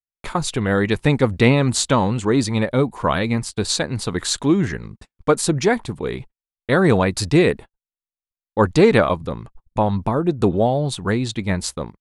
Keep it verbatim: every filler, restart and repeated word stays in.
customary to think of damned stones raising an outcry against a sentence of exclusion, but subjectively, Aerolites did, or data of them bombarded the walls raised against them.